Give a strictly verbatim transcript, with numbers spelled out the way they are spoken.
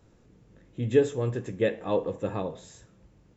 he just wanted to get out of the house